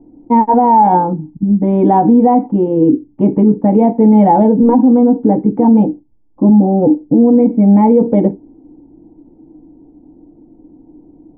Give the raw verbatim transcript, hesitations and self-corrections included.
nada de la vida que, que te gustaría tener. A ver, más o menos platícame como un escenario perfecto.